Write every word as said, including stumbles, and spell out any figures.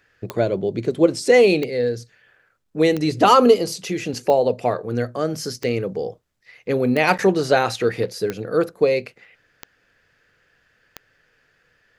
incredible, because what it's saying is when these dominant institutions fall apart, when they're unsustainable, and when natural disaster hits, there's an earthquake,